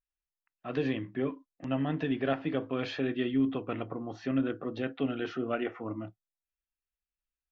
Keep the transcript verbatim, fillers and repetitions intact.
Ad esempio, un amante di grafica può essere di aiuto per la promozione del progetto nelle sue varie forme.